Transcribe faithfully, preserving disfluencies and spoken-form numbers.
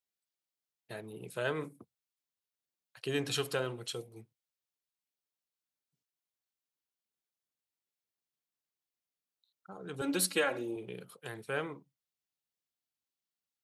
يعني فاهم؟ أكيد أنت شُفت يعني الماتشات دي. آه، ليفاندوسكي يعني خ يعني فاهم؟